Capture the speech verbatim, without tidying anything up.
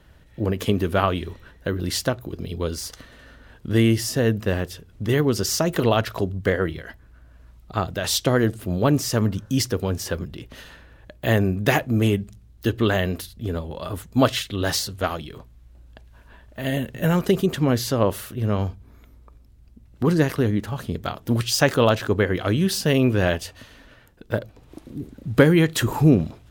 when it came to value that really stuck with me was they said that there was a psychological barrier uh, that started from one seventy east of one seventy, and that made the land, you know, of much less value. And and I'm thinking to myself, you know, what exactly are you talking about? Which psychological barrier? Are you saying that that barrier to whom?